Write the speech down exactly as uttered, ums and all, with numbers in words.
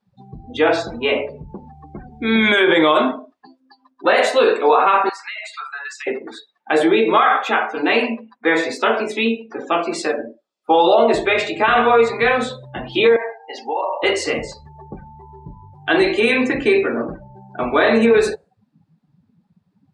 just yet. Moving on, let's look at what happens next with the disciples as we read Mark chapter nine, verses thirty-three to thirty-seven. Follow along as best you can, boys and girls, and here is what it says. And they came to Capernaum, and when he was